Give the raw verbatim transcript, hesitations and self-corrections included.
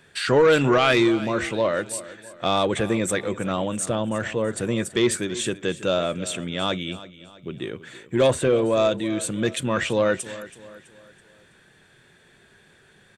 Shorin Ryu martial arts, uh, which I think is like Okinawan style martial arts. I think it's basically the shit that uh, Mister Miyagi would do. He would also uh, do some mixed martial arts.